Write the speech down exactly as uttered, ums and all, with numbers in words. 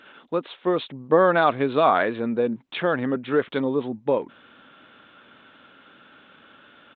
Let's first burn out his eyes and then turn him adrift in a little boat.